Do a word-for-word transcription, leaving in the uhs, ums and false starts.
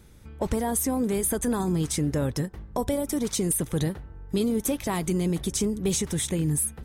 Operasyon ve satın alma için dördü, operatör için sıfırı, menüyü tekrar dinlemek için beşi tuşlayınız.